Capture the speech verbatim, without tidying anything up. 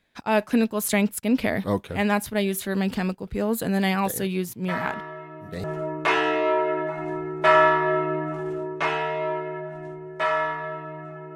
Uh, clinical strength skincare. Okay. And that's what I use for my chemical peels. And then I also Damn. use Murad. Damn.